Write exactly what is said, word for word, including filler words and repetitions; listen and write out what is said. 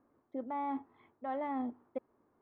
Thứ ba đó là